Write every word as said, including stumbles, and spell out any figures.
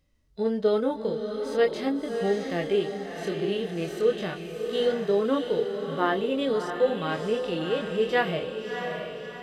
उन दोनों को स्वच्छंद घूमता देख, सुग्रीव ने सोचा, कि उन दोनों को, बाली ने उसको मारने के लिए भेजा है।